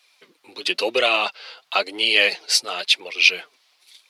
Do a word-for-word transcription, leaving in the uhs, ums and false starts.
bude dobrá, ak nie, snáď môže